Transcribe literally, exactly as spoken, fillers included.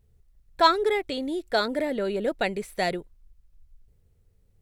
కాంగ్రా టీని కాంగ్రా లోయలో పండిస్తారు.